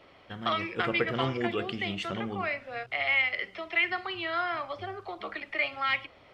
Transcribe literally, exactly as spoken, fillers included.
Am- Eu tô amiga, apertando o vamos ficar mudo aqui, juntos, hein? gente. Tá no outra mudo. coisa. É, são três da manhã. Você não me contou aquele trem lá que